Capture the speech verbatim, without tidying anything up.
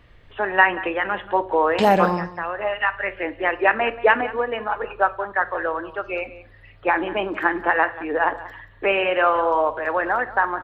online, que ya no es poco, ¿eh? Claro. Porque hasta ahora era presencial. Ya me ya me duele no haber ido a Cuenca con lo bonito que es, que a mí me encanta la ciudad, pero pero bueno, estamos